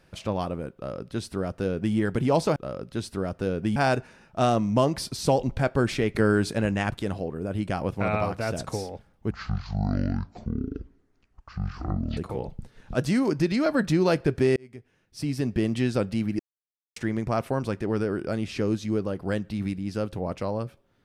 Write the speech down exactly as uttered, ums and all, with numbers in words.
watched a lot of it uh, just throughout the, the year, but he also uh, just throughout the the had um, Monk's salt and pepper shakers and a napkin holder that he got with one of the oh, box that's sets. Cool. Which is really cool. Which is really cool. Uh, do you did you ever do like the big season binges on D V D streaming platforms? Like, were there any shows you would like rent D V Ds of to watch all of?